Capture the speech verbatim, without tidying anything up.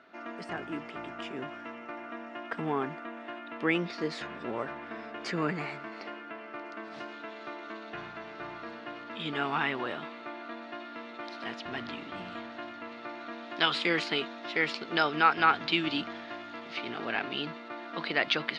without you, Pikachu. Come on, bring this war to an end. You know I will. That's my duty. No, seriously, seriously, no, not not duty, if you know what I mean. Okay, that joke is